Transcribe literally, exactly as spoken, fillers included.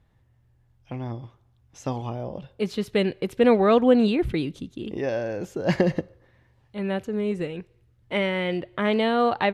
I don't know. So wild. It's just been, it's been a whirlwind year for you, Kiki. Yes. And that's amazing. And I know I've